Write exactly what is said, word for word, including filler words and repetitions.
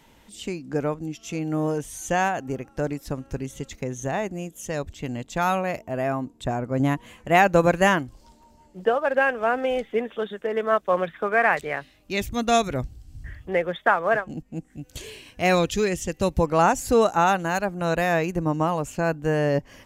Grovniččinu sa direktoricom turističke zajednice općine Čale, Reom Čargonja. Rea, dobar dan. Dobar dan vam i svim slušateljima Pomorskog radija. Jesmo dobro? Nego šta, moram. Evo, čuje se to po glasu, a naravno, Rea, idemo malo sad